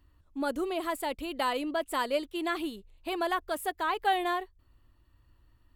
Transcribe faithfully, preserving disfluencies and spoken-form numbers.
मधुमेहासाठी डाळिंब चालेल की नाही हे मला कसं काय कळणार?